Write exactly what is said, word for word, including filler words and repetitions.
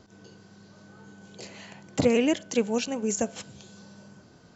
трейлер тревожный вызов